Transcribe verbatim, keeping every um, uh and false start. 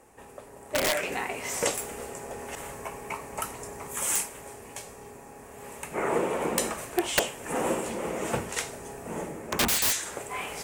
Very nice. Push. Nice.